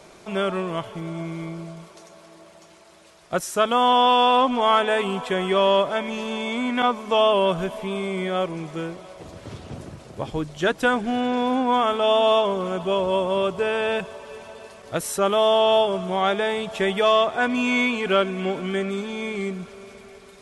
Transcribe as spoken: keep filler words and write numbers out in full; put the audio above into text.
الرحیم. السلام علیک یا امین الله فی ارضه و حجته علی عباده. السلام علیک یا امیر المؤمنین